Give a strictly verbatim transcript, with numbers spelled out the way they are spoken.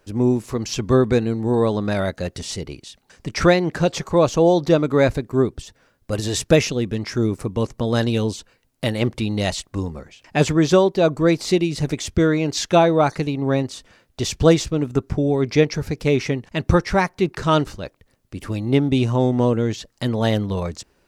moved from suburban and rural America to cities. The trend cuts across all demographic groups, but has especially been true for both millennials and empty nest boomers. As a result, our great cities have experienced skyrocketing rents, displacement of the poor, gentrification, and protracted conflict between NIMBY homeowners and landlords.